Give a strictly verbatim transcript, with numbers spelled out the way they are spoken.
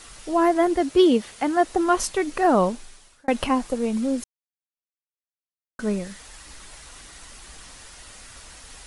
"Why then the beef, and let the mustard go?" cried Catherine, who was angrier.